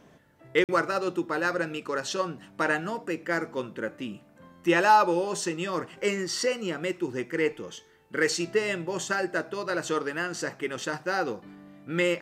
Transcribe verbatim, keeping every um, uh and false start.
He guardado tu palabra en mi corazón para no pecar contra ti. Te alabo, oh Señor, enséñame tus decretos. Recité en voz alta todas las ordenanzas que nos has dado. Me